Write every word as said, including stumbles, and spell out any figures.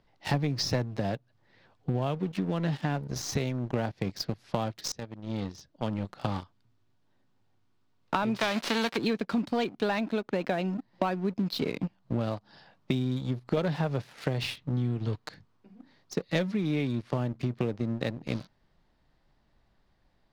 Having said that, why would you want to have the same graphics for five to seven years on your car? I'm going to look at you with a complete blank look there going, why wouldn't you? Well, the you've got to have a fresh, new look. Mm-hmm. So every year you find people in, in, in